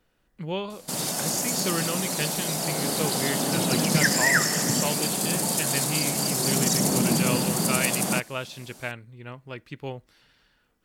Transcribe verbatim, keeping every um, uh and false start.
Well, I think the Rurouni Kenshin thing is so weird because like he got caught with all this shit, and then he, he literally didn't go to jail or got any backlash in Japan. You know, like people